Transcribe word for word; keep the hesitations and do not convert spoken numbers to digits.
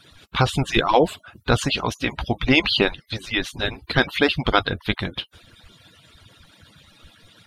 Passen Sie auf, dass sich aus dem Problemchen, wie Sie es nennen, kein Flächenbrand entwickelt.